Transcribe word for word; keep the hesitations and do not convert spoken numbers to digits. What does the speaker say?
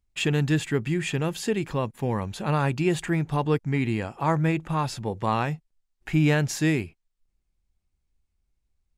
And distribution of City Club forums on IdeaStream Public Media are made possible by P N C.